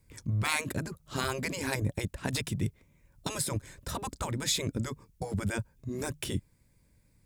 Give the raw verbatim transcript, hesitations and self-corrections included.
Bank ꯑꯗꯨ ꯍꯥꯡꯒꯅꯤ ꯍꯥꯏꯅ ꯑꯩ ꯊꯥꯖꯈꯤꯗꯦ, ꯑꯃꯁꯨꯡ ꯊꯕꯛ ꯇꯧꯔꯤꯕꯁꯤꯡ ꯑꯗꯨ ꯎꯕꯗ ꯉꯛꯈꯤ꯫